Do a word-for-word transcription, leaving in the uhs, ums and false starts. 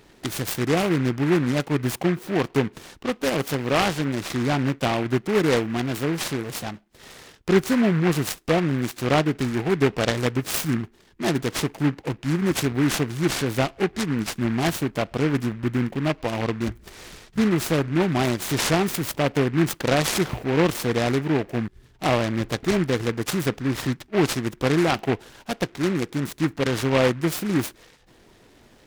Після серіалу не було ніякого дискомфорту. Проте оце враження, що я не та аудиторія, в мене залишилося. При цьому можу з впевненістю радити його до перегляду всім. Навіть якщо клуб опівночі вийшов гірше за опівнічну месу та привидів будинку на пагорбі. Він усе одно має всі шанси стати одним з кращих хорор-серіалів року. Але не таким, де глядачі заплющують очі від переляку, а таким, яким співпереживають до сліз.